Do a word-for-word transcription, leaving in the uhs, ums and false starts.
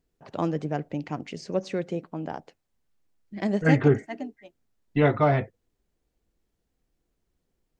on the developing countries. So what's your take on that? And the second, second thing. Yeah, go ahead.